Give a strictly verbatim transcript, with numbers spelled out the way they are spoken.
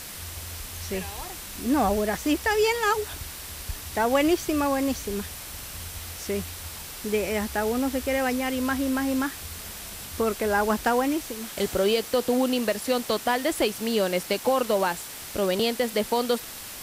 Sí. ¿Pero ahora? No, ahora sí está bien el agua. Está buenísima, buenísima. Sí. De, hasta uno se quiere bañar y más y más y más, porque el agua está buenísima. El proyecto tuvo una inversión total de seis millones de córdobas, provenientes de fondos